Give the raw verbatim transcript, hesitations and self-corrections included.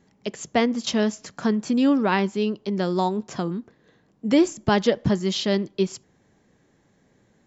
expenditures to continue rising in the long term, this budget position is